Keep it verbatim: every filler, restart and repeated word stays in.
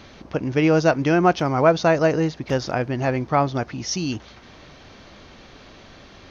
putting videos up and doing much on my website lately is because I've been having problems with my P C.